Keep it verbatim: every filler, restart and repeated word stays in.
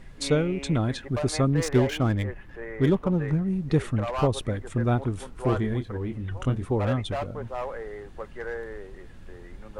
So tonight, with the sun still shining, we look on a very different prospect from that of forty-eight or even twenty-four hours ago.